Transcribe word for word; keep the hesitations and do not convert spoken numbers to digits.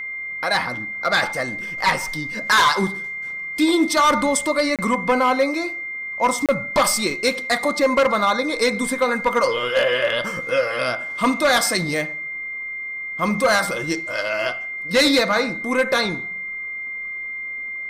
अरहल, अबे चल, एस्की, तीन चार दोस्तों का ये ग्रुप बना लेंगे और उसमें बस ये एक एको चेंबर बना लेंगे, एक दूसरे का लंड पकड़ो। हम तो ऐसा ही है, हम तो ऐसा ये, यही है भाई पूरे टाइम।